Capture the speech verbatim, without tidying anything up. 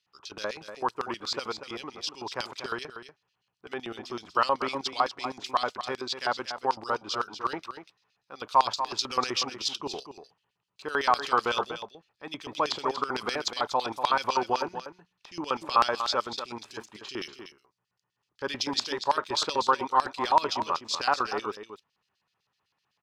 For today, four thirty to seven p m in the school cafeteria. The menu includes brown beans, white beans, fried potatoes, cabbage, cornbread, dessert, and drink, and the cost is a donation to the school. Carry-outs are available, and you can place an order in advance by calling five oh one, two one five, one seven five two. Petit Jean State Park is celebrating Archaeology Month Saturday with